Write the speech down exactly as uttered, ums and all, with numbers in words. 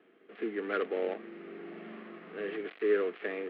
do your metabol. And as you can see, it'll change